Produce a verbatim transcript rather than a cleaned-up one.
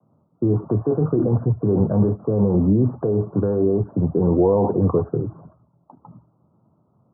He is specifically interested in understanding use-based variations in world Englishes.